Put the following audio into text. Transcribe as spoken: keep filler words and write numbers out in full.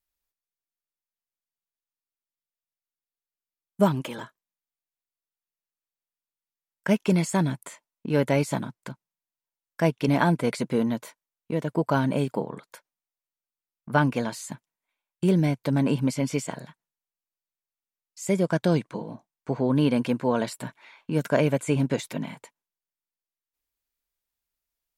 Vankila. Kaikki ne sanat, joita ei sanottu. Kaikki ne anteeksipyynnöt, joita kukaan ei kuullut. Vankilassa, ilmeettömän ihmisen sisällä. Se, joka toipuu, puhuu niidenkin puolesta, jotka eivät siihen pystyneet.